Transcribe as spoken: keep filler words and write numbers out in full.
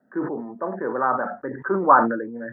คือผมต้องเสียเวลาแบบเป็นครึ่งวันอะไรอย่างงี้ไหม